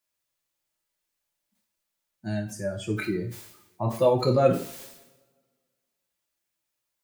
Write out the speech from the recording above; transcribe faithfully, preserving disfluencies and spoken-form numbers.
Evet ya çok iyi. Hatta o kadar